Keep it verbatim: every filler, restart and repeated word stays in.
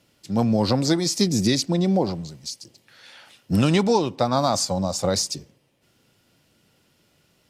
Мы можем заместить, здесь мы не можем заместить. Но не будут ананасы у нас расти.